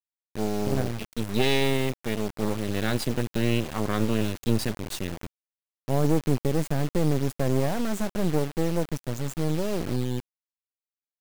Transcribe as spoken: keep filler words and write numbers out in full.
o X Y, pero por lo general siempre estoy ahorrando el quince por ciento. Oye, qué interesante, me gustaría más aprender de lo que estás haciendo y